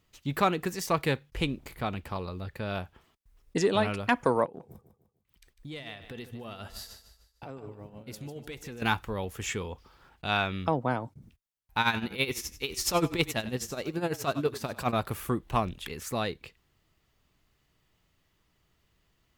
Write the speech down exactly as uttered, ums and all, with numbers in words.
You kind of because it's like a pink kind of color, like a. Is it like, know, like Aperol? Yeah, but it's worse. Oh, right. It's more bitter than Aperol for sure. Um, oh wow. And it's it's so bitter, and it's like even though it's like looks like kind of like a fruit punch, it's like